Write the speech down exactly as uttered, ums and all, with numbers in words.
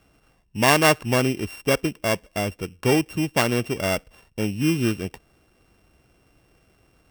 Monarch Money is stepping up as the go-to financial app, and users include